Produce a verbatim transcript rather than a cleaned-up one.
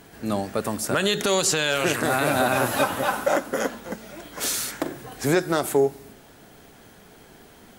Non, pas tant que ça. Magnéto, Serge. Ah. Vous êtes nympho.